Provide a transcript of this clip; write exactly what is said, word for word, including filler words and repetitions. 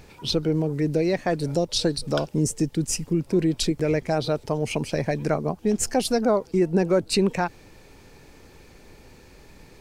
Żeby mogli dojechać, dotrzeć do instytucji kultury czy do lekarza, to muszą przejechać drogą. Więc z każdego jednego odcinka